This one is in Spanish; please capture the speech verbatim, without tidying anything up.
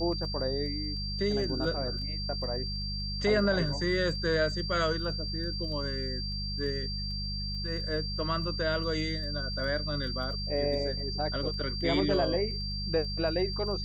escucha por ahí, sí, en alguna la... tabernita, por ahí. Sí, ándale, sí, este, así para oírlas así como de, de, de eh, tomándote algo ahí en la taberna, en el bar, eh, dice, exacto. Algo tranquilo. Digamos de la ley, de la ley conocida